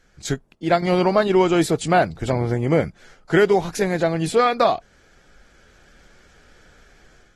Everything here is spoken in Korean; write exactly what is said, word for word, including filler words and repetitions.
즉 일 학년으로만 이루어져 있었지만 교장 선생님은 그래도 학생회장은 있어야 한다.